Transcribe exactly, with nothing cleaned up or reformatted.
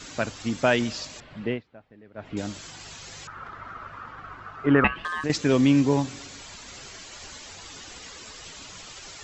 participáis de esta celebración. El Evangelio de este domingo